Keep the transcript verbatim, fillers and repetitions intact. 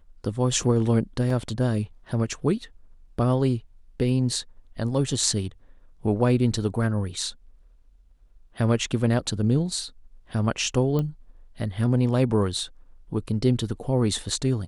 The Viceroy learnt day after day how much wheat, barley, beans, and lotus seed were weighed into the granaries, how much given out to the mills, how much stolen, and how many labourers were condemned to the quarries for stealing.